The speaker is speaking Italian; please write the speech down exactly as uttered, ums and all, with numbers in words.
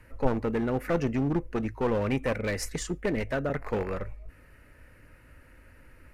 Racconta del naufragio di un gruppo di coloni terrestri sul pianeta Darkover.